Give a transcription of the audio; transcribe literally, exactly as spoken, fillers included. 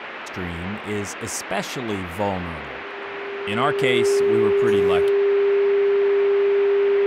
stream is especially vulnerable. In our case, we were pretty lucky.